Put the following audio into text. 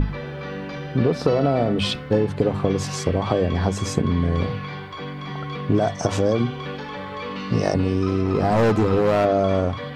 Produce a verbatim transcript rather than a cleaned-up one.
بص، هو انا مش شايف كده خالص الصراحة، يعني حاسس ان لا، فاهم؟ يعني عادي، هو